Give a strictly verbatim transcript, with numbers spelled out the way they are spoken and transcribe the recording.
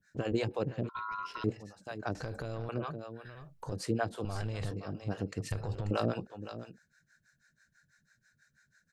Las ligas por ejemplo, Buenos Aires. Acá cada uno cada uno cocina a su manera, digamos, a lo que se acostumbraban.